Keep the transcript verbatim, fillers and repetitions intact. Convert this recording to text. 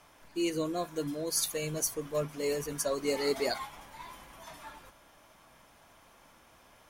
He is one of the most famous football players in Saudi Arabia.